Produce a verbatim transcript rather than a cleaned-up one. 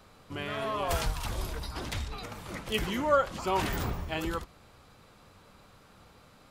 Man, no. Yeah. If you are zoning and you're